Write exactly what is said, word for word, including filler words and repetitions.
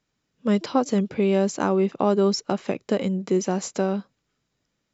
my thoughts and prayers are with all those affected in disaster